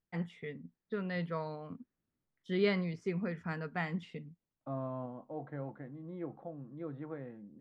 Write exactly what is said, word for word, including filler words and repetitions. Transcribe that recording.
半裙，就那种职业女性会穿的半裙。呃，OK OK，你你有空，你有机会